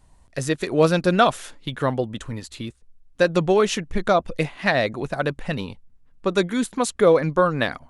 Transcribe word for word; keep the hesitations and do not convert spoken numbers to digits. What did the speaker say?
As if it wasn't enough, he grumbled between his teeth, that the boy should pick up a hag without a penny, but the goose must go and burn now.